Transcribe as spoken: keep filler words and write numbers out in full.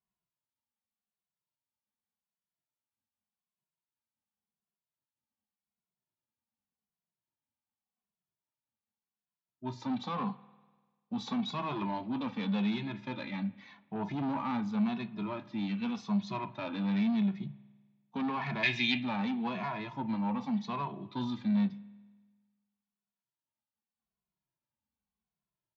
والسمسرة والسمسرة اللي موجودة في إداريين الفرق يعني. هو في موقع الزمالك دلوقتي غير السمسرة بتاع الإداريين اللي فيه؟ كل واحد عايز يجيب لعيب واقع ياخد من وراه سمسرة وطز في النادي.